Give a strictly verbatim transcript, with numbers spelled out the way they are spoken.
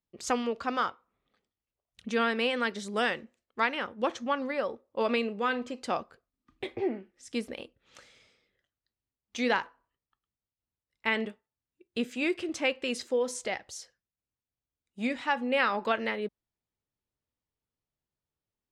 someone will come up. Do you know what I mean? And like just learn right now. Watch one reel or I mean one TikTok. Excuse me. Do that. And if you can take these four steps, you have now gotten out of your